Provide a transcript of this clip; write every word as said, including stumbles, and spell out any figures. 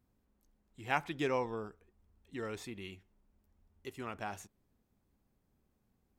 You have to get over your O C D if you want to pass it.